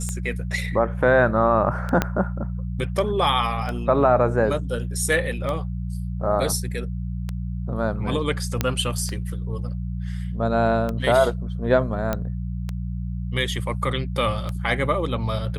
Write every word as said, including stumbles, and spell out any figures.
بس كده. برفان اه. بتطلع طلع رذاذ. المادة السائل، اه. اه. بس كده. تمام عمال اقول ماشي. لك استخدام شخصي في الأوضة. ما انا مش ماشي. عارف، مش مجمع يعني. ماشي، فكر انت في حاجة بقى ولما